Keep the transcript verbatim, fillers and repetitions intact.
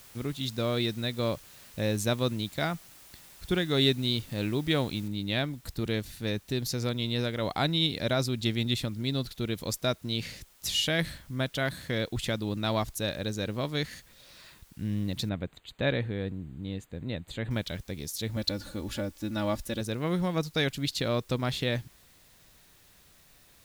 wrócić do jednego zawodnika, którego jedni lubią, inni nie, który w tym sezonie nie zagrał ani razu dziewięćdziesiąt minut, który w ostatnich trzech meczach usiadł na ławce rezerwowych, czy nawet czterech, nie jestem, nie, trzech meczach, tak jest, trzech meczach usiadł na ławce rezerwowych. Mowa tutaj oczywiście o Tomasie